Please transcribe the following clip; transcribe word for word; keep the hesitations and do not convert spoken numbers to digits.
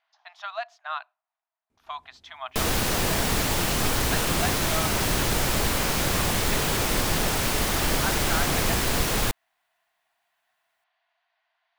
And so let's not focus too much on it. Let's, let's go. I'm sorry, I guess.